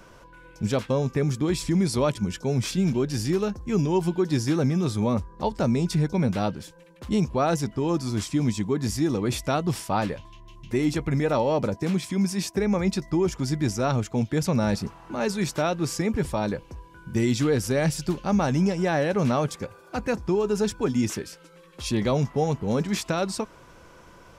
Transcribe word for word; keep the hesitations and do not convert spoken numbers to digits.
No Japão, temos dois filmes ótimos, com o Shin Godzilla e o novo Godzilla Minus One, altamente recomendados. E em quase todos os filmes de Godzilla, o estado falha. Desde a primeira obra, temos filmes extremamente toscos e bizarros com o personagem, mas o estado sempre falha. Desde o exército, a marinha e a aeronáutica, até todas as polícias. Chega a um ponto onde o estado só